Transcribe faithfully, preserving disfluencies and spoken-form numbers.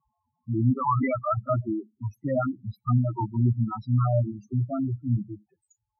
Liburu berriak artatu ostean, Espainiako Polizi Nazionalaren eskuetan utzi dituzte.